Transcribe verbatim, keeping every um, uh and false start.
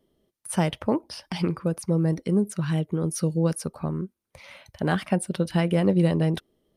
Zeitpunkt, einen kurzen Moment innezuhalten und zur Ruhe zu kommen. Danach kannst du total gerne wieder in dein